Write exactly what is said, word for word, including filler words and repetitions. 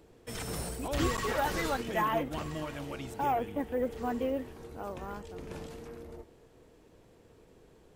Everyone died. One more than what he's oh, except for this one dude. Oh, awesome.